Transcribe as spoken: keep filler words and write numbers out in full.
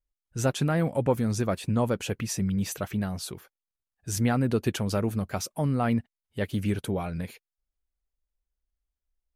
Zaczynają obowiązywać nowe przepisy ministra finansów. Zmiany dotyczą zarówno kas online, jak i wirtualnych.